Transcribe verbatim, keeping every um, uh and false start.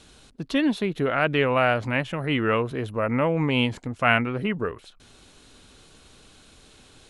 The tendency to idealize national heroes is by no means confined to the Hebrews.